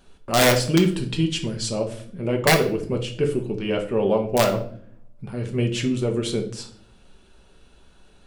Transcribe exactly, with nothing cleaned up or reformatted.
I asked leave to teach myself, and I got it with much difficulty after a long while, and I have made shoes ever since.